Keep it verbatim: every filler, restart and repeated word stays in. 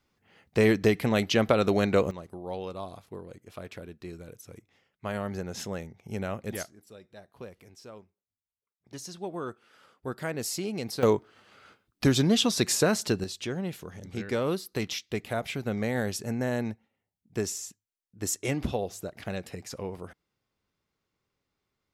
They they can like jump out of the window and like roll it off. Where like if I try to do that, it's like my arm's in a sling. You know, it's yeah. it's like that quick. And so this is what we're we're kind of seeing. And so there's initial success to this journey for him. There. He goes, they they capture the mares, and then this this impulse that kind of takes over.